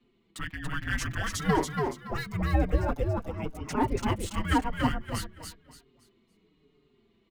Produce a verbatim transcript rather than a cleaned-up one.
Taking a vacation to Exio! Read the new Oracle Oracle Help the Trump Trumps to the upper planes!